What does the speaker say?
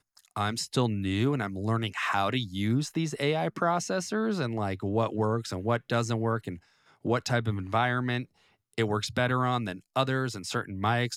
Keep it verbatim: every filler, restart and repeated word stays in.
I'm still new and I'm learning how to use these A I processors and like what works and what doesn't work and what type of environment it works better on than others and certain mics.